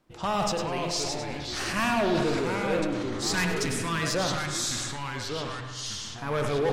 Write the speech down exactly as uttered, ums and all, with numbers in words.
part at least, how the word sanctifies us. However, what